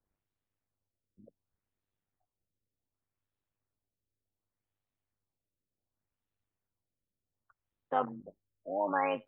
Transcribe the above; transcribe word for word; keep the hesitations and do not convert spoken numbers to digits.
طب ومعاك.